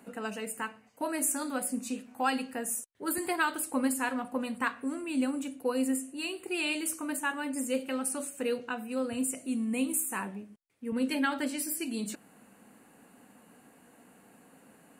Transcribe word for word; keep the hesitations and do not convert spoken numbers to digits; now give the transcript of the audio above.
que ela já está começando a sentir cólicas. Os internautas começaram a comentar um milhão de coisas e entre eles começaram a dizer que ela sofreu a violência e nem sabe. E uma internauta disse o seguinte: